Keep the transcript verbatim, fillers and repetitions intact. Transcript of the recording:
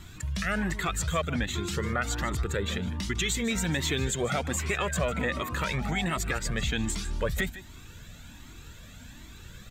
and cuts carbon emissions from mass transportation. Reducing these emissions will help us hit our target of cutting greenhouse gas emissions by fifty